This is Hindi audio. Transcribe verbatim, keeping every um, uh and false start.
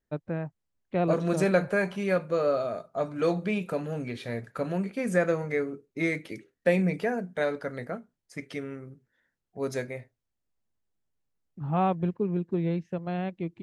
लगता है, क्या और लगता है मुझे आपको? लगता है कि अब अ, अब लोग भी कम होंगे, शायद कम होंगे कि ज्यादा होंगे। एक टाइम है क्या ट्रैवल करने का, सिक्किम वो जगह? हाँ बिल्कुल बिल्कुल, यही समय है, क्योंकि